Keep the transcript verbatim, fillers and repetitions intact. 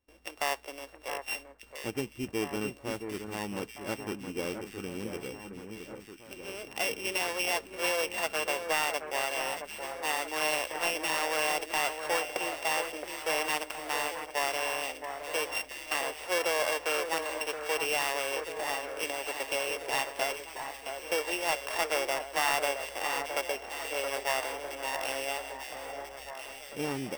I think people have been impressed with how much effort you guys are putting into this. Uh, you know, we have really covered a lot of water. Um, we're, right now we're at about fourteen thousand square nautical miles of water, and it's uh, total over one hundred forty hours, um, you know, with the various aspects. So we have covered a lot of uh, the big area water in that area. And